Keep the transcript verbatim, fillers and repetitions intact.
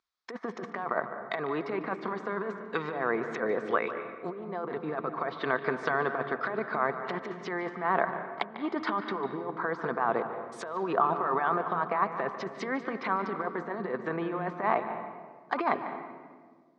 This is Discover, and we take customer service very seriously. We know that if you have a question or concern about your credit card, that's a serious matter, and you need to talk to a real person about it. So we offer around-the-clock access to seriously talented representatives in the U S A. Again,